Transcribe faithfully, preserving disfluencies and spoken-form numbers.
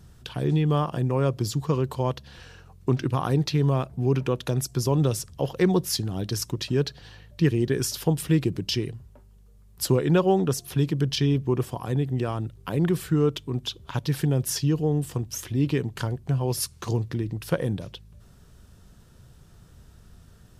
Teilnehmer, ein neuer Besucherrekord. Und über ein Thema wurde dort ganz besonders, auch emotional diskutiert. Die Rede ist vom Pflegebudget. Zur Erinnerung, das Pflegebudget wurde vor einigen Jahren eingeführt und hat die Finanzierung von Pflege im Krankenhaus grundlegend verändert.